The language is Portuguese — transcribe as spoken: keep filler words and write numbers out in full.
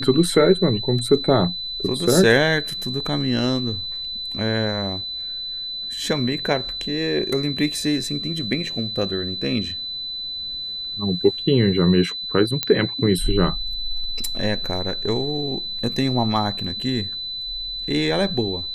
Tudo certo, mano. Como você tá? Tudo Tudo certo? certo, tudo caminhando. É. Chamei, cara, porque eu lembrei que você, você entende bem de computador, não entende? Ah, um pouquinho, já mexo faz um tempo com isso já. É, cara, eu, eu tenho uma máquina aqui e ela é boa.